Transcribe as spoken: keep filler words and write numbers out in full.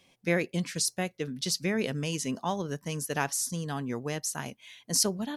very introspective, just very amazing, all of the things that I've seen on your website. And so what I'd